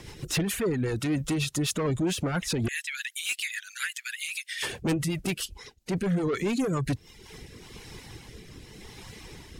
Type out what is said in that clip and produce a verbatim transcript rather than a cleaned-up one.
tilfælde, det, det, det står i Guds magt, så ja, det var det ikke, eller nej, det var det ikke. Men det, det, det behøver ikke at be-